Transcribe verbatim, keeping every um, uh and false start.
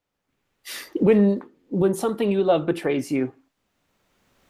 When when something you love betrays you,